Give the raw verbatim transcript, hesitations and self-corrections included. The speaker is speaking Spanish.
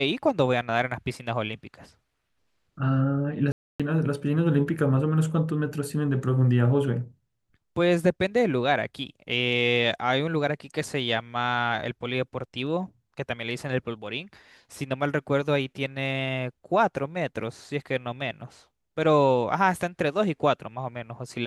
Y cuando voy a nadar en las piscinas olímpicas. Ah, y las piscinas, las piscinas olímpicas, más o menos ¿cuántos metros tienen de profundidad, Josué? Pues depende del lugar aquí. Eh, hay un lugar aquí que se llama el Polideportivo, que también le dicen el Polvorín. Si no mal recuerdo, ahí tiene cuatro metros, si es que no menos. Pero, ajá, está entre dos y cuatro, más o menos,